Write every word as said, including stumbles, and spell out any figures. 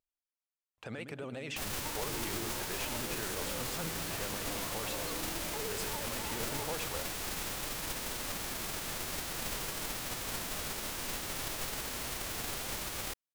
To make a donation or view additional materials from hundreds of M I T courses, visit M I T OpenCourseWare.